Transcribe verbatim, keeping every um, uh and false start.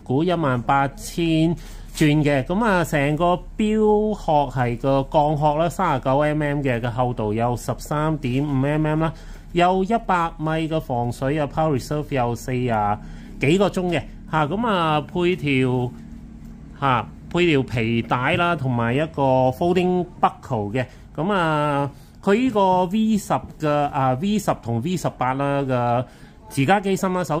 估一萬八千轉嘅。咁啊，成個錶殼係個鋼殼啦，三十九 millimeter 嘅，個厚度有十三點五 millimeter 啦，有一百米嘅防水啊 ，Power Reserve 有四啊幾個鐘嘅嚇。咁啊，配條嚇、啊、配條皮帶啦，同埋一個 folding buckle 嘅。咁啊，佢呢個 V 十嘅啊 V 十同 V 十八啦嘅自家機芯啦，手